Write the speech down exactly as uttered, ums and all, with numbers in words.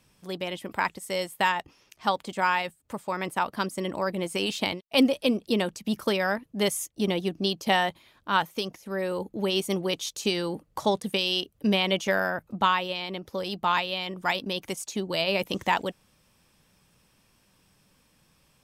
management practices that help to drive performance outcomes in an organization. And, and you know, to be clear, this, you know, you'd need to uh, think through ways in which to cultivate manager buy-in, employee buy-in, right? Make this two-way. I think that would